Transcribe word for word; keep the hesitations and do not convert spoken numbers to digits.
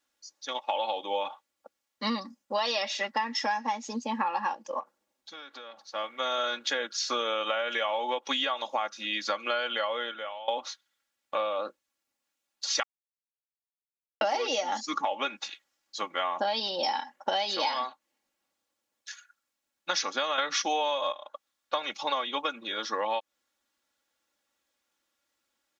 心情好了好多。嗯，我也是，刚吃完饭心情好了好多。对的，咱们这次来聊个不一样的话题，咱们来聊一聊，呃，想可以思考问题，怎么样？可以呀，可以呀。那首先来说，当你碰到一个问题的时候，